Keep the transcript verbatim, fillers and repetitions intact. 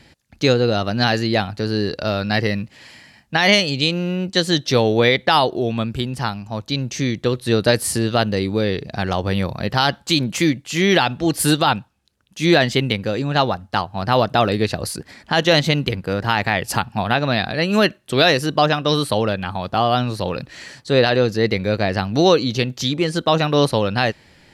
就这个反正还是一样，就是呃那天那天已经就是久违到我们平常哦进去都只有在吃饭的一位啊、呃、老朋友，哎他进去居然不吃饭，居然先点歌，因为他晚到哦，他晚到了一个小时，他居然先点歌，他还开始唱哦，他根本因为主要也是包厢都是熟人呐，哦，大家都是熟人，所以他就直接点歌开始唱。不过以前即便是包厢都是熟人，他也